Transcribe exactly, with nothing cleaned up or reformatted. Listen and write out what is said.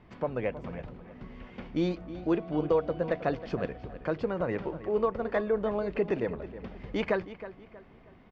From എന്ന് കേട്ട സമയത്ത് ഈ ഒരു പൂന്തോട്ടത്തിന്റെ കൽച്ചുമര് കൽച്ചുമര് എന്നറിയാം. പൂന്തോട്ടത്തിന്റെ കല്ലുകൊണ്ട് നമ്മൾ കേട്ടില്ലേ നമ്മൾ ഈ കൽ